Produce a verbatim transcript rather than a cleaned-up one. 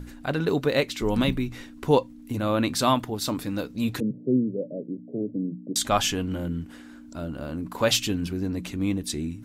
add a little bit extra, or maybe put, you know, an example of something that you can see that is causing discussion and, and, and questions within the community.